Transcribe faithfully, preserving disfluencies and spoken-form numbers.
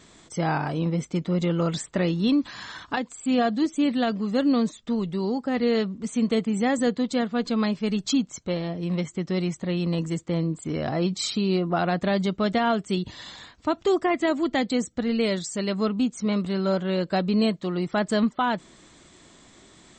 investitorilor străini. Ați adus ieri la guvern un studiu care sintetizează tot ce ar face mai fericiți pe investitorii străini existenți aici și ar atrage poate alții. Faptul că ați avut acest prilej să le vorbiți membrilor cabinetului față în față